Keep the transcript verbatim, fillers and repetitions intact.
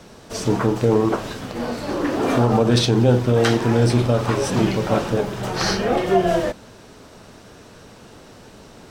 Suntem pe o formă descendentă, ultimele rezultate, din păcate,